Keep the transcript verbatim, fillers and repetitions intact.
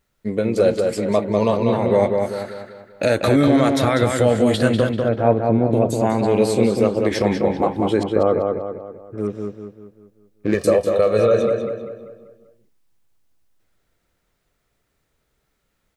bin seit, ich mache Monaten, aber äh, kommen immer mal Tage vor, wo ich dann doch Zeit habe zum Motorradfahren, so, das ist so eine Sache, die ich schon Bock macht, muss ich sagen. Ich will jetzt Aufgabe sein.